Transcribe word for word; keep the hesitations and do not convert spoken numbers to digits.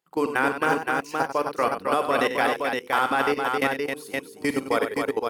को नाममा नामपत्र नबनेका आमाले दिनु पर्यो।